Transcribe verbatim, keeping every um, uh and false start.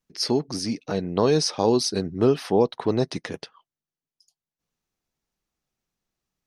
bezog sie ein neues Haus in Milford, Connecticut.